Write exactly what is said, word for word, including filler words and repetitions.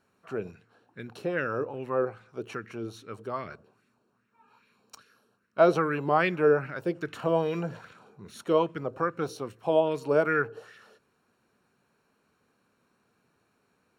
doctrine and care over the churches of God. As a reminder, I think the tone, the scope, and the purpose of Paul's letter